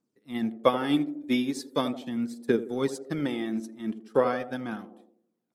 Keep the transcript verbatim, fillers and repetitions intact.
and bind these functions to voice commands and try them out.